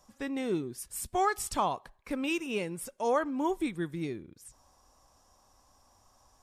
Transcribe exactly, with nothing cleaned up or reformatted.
the news, sports talk, comedians, or movie reviews.